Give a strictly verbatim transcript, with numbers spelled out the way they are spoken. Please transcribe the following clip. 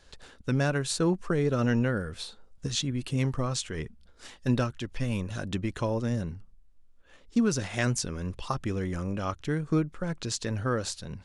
The matter so preyed on her nerves that she became prostrate, and Doctor Payne had to be called in. He was a handsome and popular young doctor who had practiced in Hurriston